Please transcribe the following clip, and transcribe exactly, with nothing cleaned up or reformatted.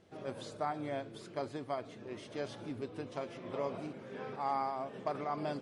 w stanie wskazywać ścieżki, wytyczać drogi, a parlament